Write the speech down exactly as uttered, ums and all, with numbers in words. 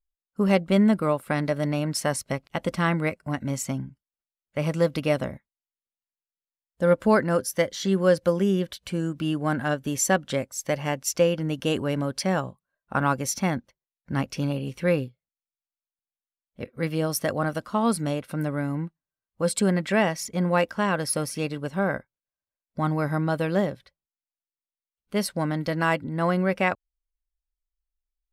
who had been the girlfriend of the named suspect at the time Rick went missing. They had lived together. The report notes that she was believed to be one of the subjects that had stayed in the Gateway Motel on August tenth, nineteen eighty-three. It reveals that one of the calls made from the room was to an address in White Cloud associated with her, one where her mother lived. This woman denied knowing Rick Atwater.